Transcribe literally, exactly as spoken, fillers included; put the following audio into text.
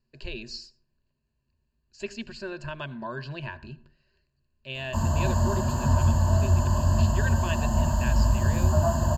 the case, sixty percent of the time I'm marginally happy, and the other forty percent of the time I'm completely demolished. You're going to find that in that scenario,